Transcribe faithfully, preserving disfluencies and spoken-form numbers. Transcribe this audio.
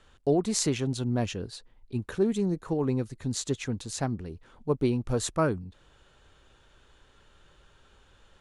All decisions and measures, including the calling of the Constituent Assembly, were being postponed.